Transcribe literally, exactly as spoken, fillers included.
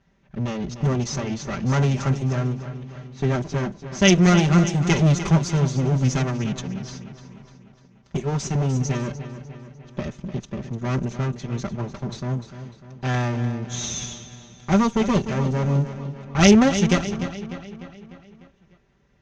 And then it's normally saves like money hunting down, so you have to save money hunting, getting these consoles and all these other regions. It also means that it's better for, it's better for the environment as well, because you use that one console. And I thought it was pretty good, and um, I managed to get